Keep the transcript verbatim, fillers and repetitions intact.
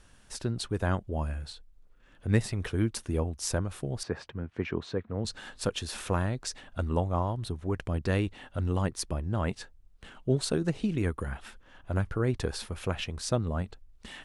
distance without wires. And this includes the old semaphore system of visual signals, such as flags and long arms of wood by day and lights by night, also the heliograph, an apparatus for flashing sunlight,